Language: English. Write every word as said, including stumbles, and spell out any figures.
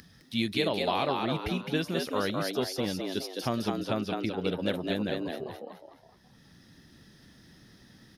Do you get, Do you a, get lot a lot of repeat business, business, or are you still, are you still seeing just tons and tons of people that have never been there before?